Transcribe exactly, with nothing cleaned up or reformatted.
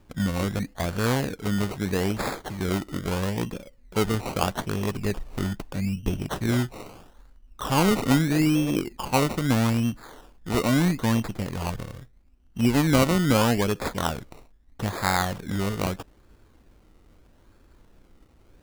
more than ever in this race to the world oversaturated with hate and bigotry. Call us angry, call us annoying, we're only going to get louder. You will never know what it's like to have your like